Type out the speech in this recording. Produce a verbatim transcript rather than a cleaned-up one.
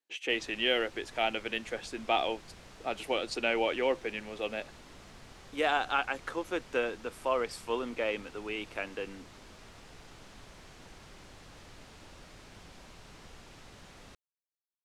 chasing Europe, it's kind of an interesting battle. I just wanted to know what your opinion was on it. Yeah, I, I covered the, the Forest Fulham game at the weekend, and